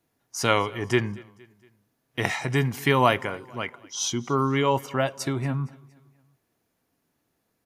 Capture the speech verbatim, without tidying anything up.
So it didn't it didn't feel like a like super real threat to him.